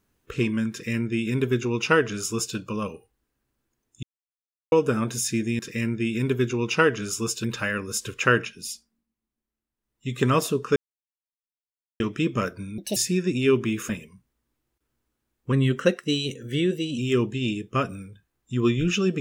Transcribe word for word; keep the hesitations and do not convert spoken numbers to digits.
payment and the individual charges listed below. You scroll down to see the and the individual charges listed entire list of charges. You can also click the E O B button to see the E O B frame. When you click the View the E O B button, you will usually be